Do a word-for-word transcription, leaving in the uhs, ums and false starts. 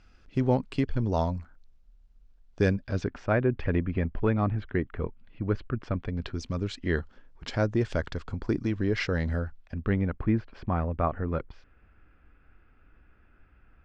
He won't keep him long." Then, as excited Teddy began pulling on his greatcoat, he whispered something into his mother's ear, which had the effect of completely reassuring her and bringing a pleased smile about her lips.